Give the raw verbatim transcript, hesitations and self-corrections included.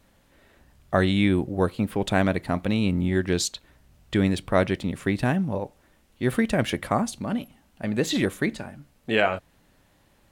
Are you working full-time at a company and you're just doing this project in your free time? Well, your free time should cost money. I mean, this is your free time. Yeah.